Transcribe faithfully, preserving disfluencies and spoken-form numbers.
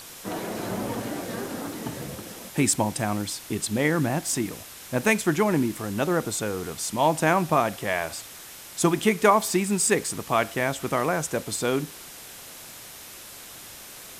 Hey, small towners, it's Mayor Matt Seal, and thanks for joining me for another episode of Small Town Podcast. So we kicked off season six of the podcast with our last episode,